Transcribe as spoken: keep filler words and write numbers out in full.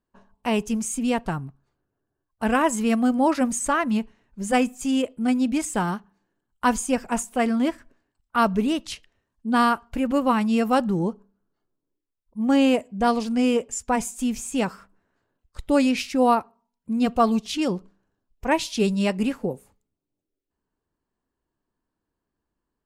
этим светом. Разве мы можем сами взойти на небеса, а всех остальных обречь на пребывание в аду? Мы должны спасти всех, кто еще не получил прощения грехов.